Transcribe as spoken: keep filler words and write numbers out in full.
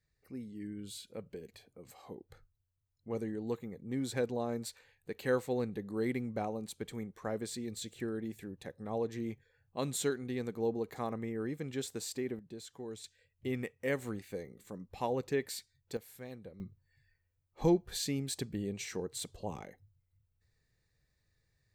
use a bit of hope. Whether you're looking at news headlines, the careful and degrading balance between privacy and security through technology, uncertainty in the global economy, or even just the state of discourse in everything from politics to fandom, hope seems to be in short supply.